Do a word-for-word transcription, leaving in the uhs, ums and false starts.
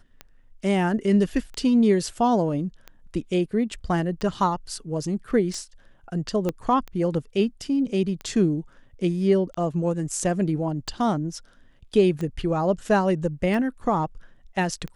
And in the fifteen years following, the acreage planted to hops was increased until the crop yield of eighteen eighty-two, a yield of more than seventy-one tons, gave the Puyallup Valley the banner crop as to